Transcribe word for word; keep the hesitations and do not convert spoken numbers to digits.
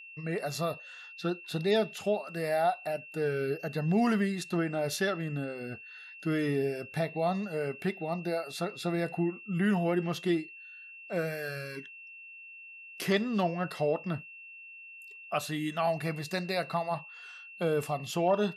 med, altså, så, så det jeg tror, det er, at, øh, at jeg muligvis, du ved, når jeg ser min, øh, du ved, pack one, øh, pick one der, så, så vil jeg kunne lynhurtigt måske øh, kende nogle af kortene, og sige, nå okay, hvis den der kommer øh, fra den sorte,